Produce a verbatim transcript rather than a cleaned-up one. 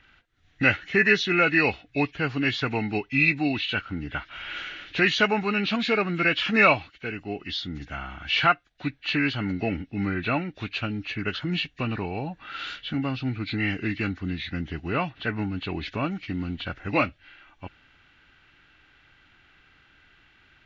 네, 케이비에스 라디오 오태훈의 시사본부 이 부 시작합니다. 저희 시사본부는 청취자 여러분들의 참여 기다리고 있습니다. 샵 구칠삼공 우물정 구칠삼공 번으로 생방송 도중에 의견 보내주시면 되고요. 짧은 문자 오십 원, 긴 문자 백 원.